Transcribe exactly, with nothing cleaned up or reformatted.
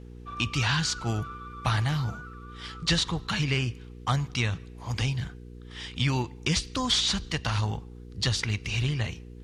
इतिहासको पाना हो जसको कहिल्यै अन्त्य हुँदैन। यो यस्तो सत्यता हो जसले धेरैलाई